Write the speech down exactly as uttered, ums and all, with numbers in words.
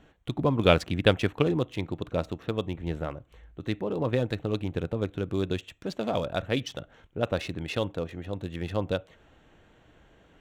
Tu Kuba Mrugalski, witam Cię w kolejnym odcinku podcastu Przewodnik w Nieznane. Do tej pory omawiałem technologie internetowe, które były dość przestawałe, archaiczne. Lata siedemdziesiąte, osiemdziesiąte, dziewięćdziesiąte.